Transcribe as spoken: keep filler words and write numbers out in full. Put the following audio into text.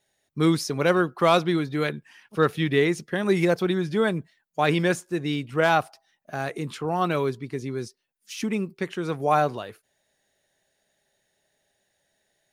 Moose and whatever Crosby was doing for a few days. Apparently that's what he was doing. Why he missed the draft uh, in Toronto is because he was shooting pictures of wildlife.